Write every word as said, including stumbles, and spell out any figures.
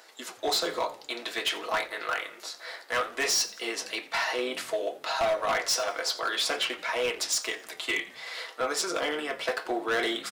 You've also got individual lightning lanes. Now this is a paid for per ride service where you're essentially paying to skip the queue. Now this is only applicable really